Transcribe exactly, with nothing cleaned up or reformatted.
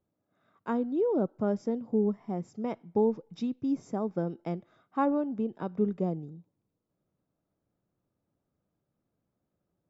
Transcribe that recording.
I knew a person who has met both G P Selvam and Harun Bin Abdul Ghani